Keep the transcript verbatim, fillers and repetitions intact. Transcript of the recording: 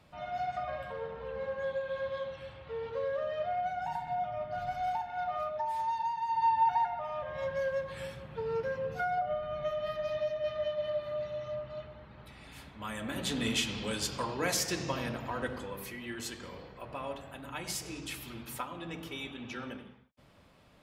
My imagination was arrested by an article a few years ago about an Ice Age flute found in a cave in Germany.